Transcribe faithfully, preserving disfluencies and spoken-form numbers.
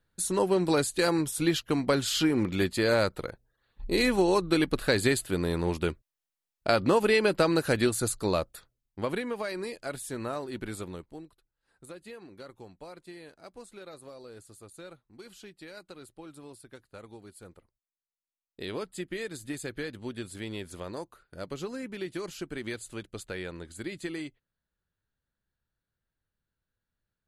с новым властям слишком большим для театра, и его отдали под хозяйственные нужды. Одно время там находился склад. Во время войны арсенал и призывной пункт, затем горком партии, а после развала СССР бывший театр использовался как торговый центр. И вот теперь здесь опять будет звенеть звонок, а пожилые билетерши приветствовать постоянных зрителей.